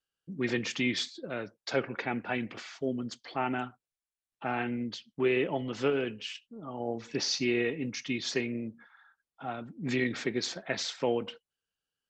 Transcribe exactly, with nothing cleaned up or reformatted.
we've introduced a total campaign performance planner, and we're on the verge of this year introducing uh, viewing figures for S V O D